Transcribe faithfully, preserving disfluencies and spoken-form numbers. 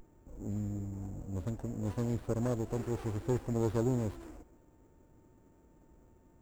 nos han, nos han informado tanto los profesores como los alumnos